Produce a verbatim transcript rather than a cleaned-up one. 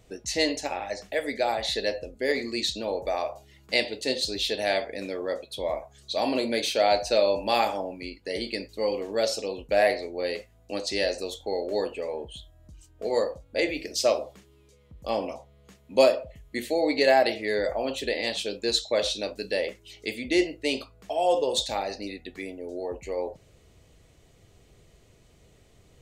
the ten ties every guy should at the very least know about and potentially should have in their repertoire. So I'm gonna make sure I tell my homie that he can throw the rest of those bags away once he has those core wardrobes. Or maybe he can sell them. I don't know. But before we get out of here, I want you to answer this question of the day. If you didn't think all those ties needed to be in your wardrobe,